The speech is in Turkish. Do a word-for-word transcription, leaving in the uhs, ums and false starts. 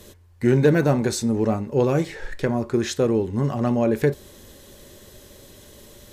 Gündeme damgasını vuran olay Kemal Kılıçdaroğlu'nun ana muhalefet